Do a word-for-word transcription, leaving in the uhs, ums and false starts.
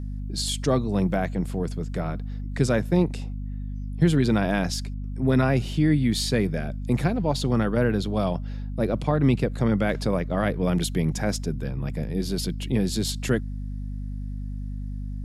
struggling back and forth with God. Because I think, here's the reason I ask. When I hear you say that, and kind of also when I read it as well, like a part of me kept coming back to like, all right, well, I'm just being tested then. Like, is this a, you know, is this a trick?